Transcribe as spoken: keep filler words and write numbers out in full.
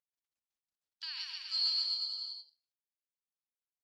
代购。